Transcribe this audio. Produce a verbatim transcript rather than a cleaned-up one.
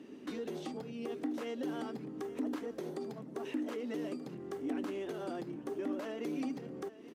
غير شوية بكلامي حتى تتوضح إلك، يعني أني لو أريد